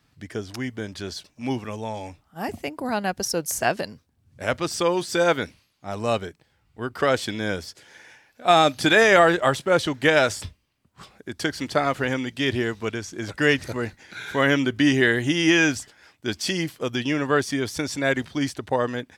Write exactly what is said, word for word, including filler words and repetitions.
because we've been just moving along. I think we're on episode seven. Episode seven. I love it. We're crushing this. Um, today, our, our special guest, it took some time for him to get here, but it's, it's great for, for him to be here. He is the chief of the University of Cincinnati Police Department.